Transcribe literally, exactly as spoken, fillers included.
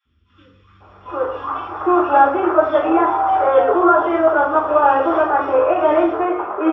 Sus las cinco seguía el uno a cero tras una jugada de contraataque egarense y